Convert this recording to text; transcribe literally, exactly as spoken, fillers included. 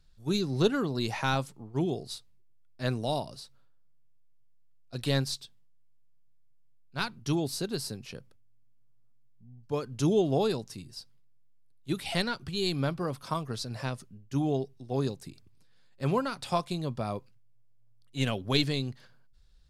We literally have rules and laws against not dual citizenship, but dual loyalties. You cannot be a member of Congress and have dual loyalty. And we're not talking about, you know, waving